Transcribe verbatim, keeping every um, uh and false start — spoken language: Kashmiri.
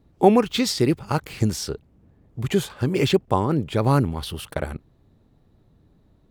عمر چھ صرف اکھ ہندسہٕ۔ بہٕ چھس ہمیشہٕ پان جوان محسوس کران۔